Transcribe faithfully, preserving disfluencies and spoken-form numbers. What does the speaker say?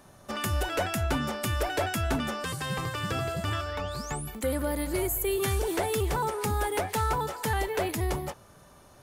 देवर ऋषि